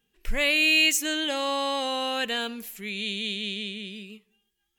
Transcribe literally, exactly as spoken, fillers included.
Praise the Lord, I'm free.